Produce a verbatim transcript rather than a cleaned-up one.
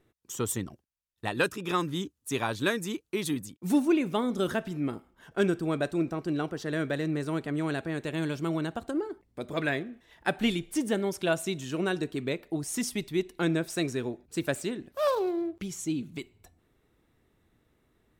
Ça, c'est non. La Loterie Grande Vie, tirage lundi et jeudi. Vous voulez vendre rapidement? Un auto, un bateau, une tente, une lampe, un chalet, un balai, une maison, un camion, un lapin, un terrain, un logement ou un appartement? Pas de problème. Appelez les petites annonces classées du Journal de Québec au six huit huit un neuf cinq zéro. C'est facile. Puis c'est vite.